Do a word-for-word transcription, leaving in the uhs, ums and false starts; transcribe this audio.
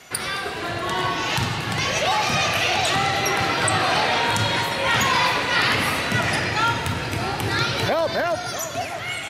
Help, help!